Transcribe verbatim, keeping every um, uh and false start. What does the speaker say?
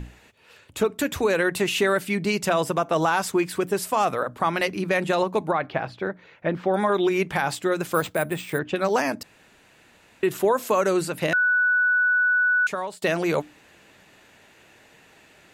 took to Twitter to share a few details about the last weeks with his father, a prominent evangelical broadcaster and former lead pastor of the First Baptist Church in Atlanta. Did four photos of him, Charles Stanley,